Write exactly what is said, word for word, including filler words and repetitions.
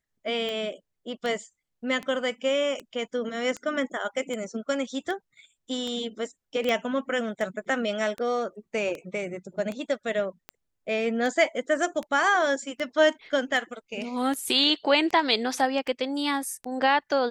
Eh, y pues me acordé que, que tú me habías comentado que tienes un conejito y pues quería como preguntarte también algo de, de, de tu conejito, pero eh, no sé, ¿estás ocupado o sí te puedo contar? Porque No, sí, cuéntame, no sabía que tenías un gato.